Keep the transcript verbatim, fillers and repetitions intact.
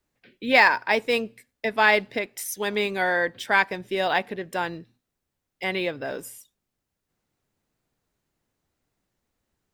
Yeah, I think if I had picked swimming or track and field, I could have done any of those.